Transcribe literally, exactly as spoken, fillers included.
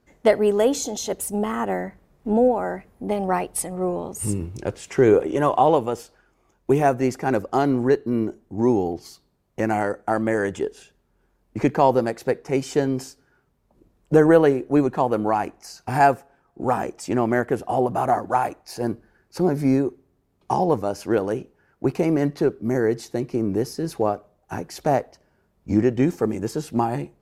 that relationships matter more than rights and rules. Hmm, that's true. You know, all of us, we have these kind of unwritten rules in our, our marriages. You could call them expectations. They're really, we would call them rights. I have rights. You know, America's all about our rights. And some of you, all of us really, we came into marriage thinking this is what I expect you to do for me. This is my